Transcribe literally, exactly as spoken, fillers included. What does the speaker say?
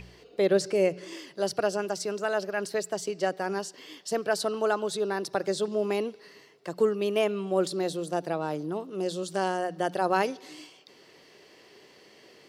Però és que les presentacions de les grans festes sitgetanes sempre són molt emocionants perquè és un moment que culminem molts mesos de treball, no? Mesos de, de treball